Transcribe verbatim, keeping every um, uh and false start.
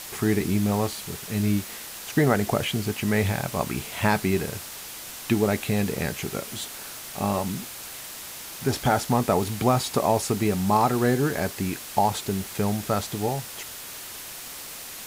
free to email us with any screenwriting questions that you may have. I'll be happy to do what I can to answer those. Um, this past month, I was blessed to also be a moderator at the Austin Film Festival.